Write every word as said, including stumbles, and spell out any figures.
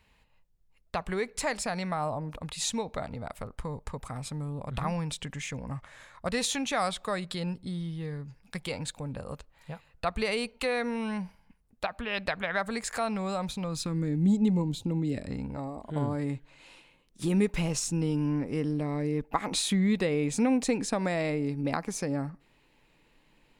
Der blev ikke talt særlig meget om, om de små børn i hvert fald på, på pressemøder og mm-hmm. daginstitutioner. Og det synes jeg også går igen i øh, regeringsgrundlaget. Ja. Der bliver ikke... Øh, der, bliver, der bliver i hvert fald ikke skrevet noget om sådan noget som øh, minimumsnormering og, mm. og øh, hjemmepasning eller øh, barns sygedage. Sådan nogle ting, som er øh, mærkesager.